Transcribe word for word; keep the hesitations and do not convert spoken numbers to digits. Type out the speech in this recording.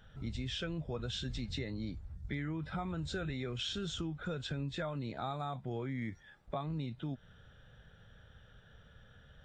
以及生活的实际建议。比如他们这里有世俗课程教你阿拉伯语，帮你读